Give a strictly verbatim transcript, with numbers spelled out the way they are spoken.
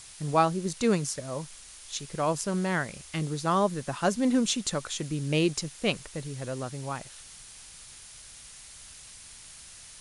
and while he was doing so, she could also marry, and resolve that the husband whom she took should be made to think that he had a loving wife.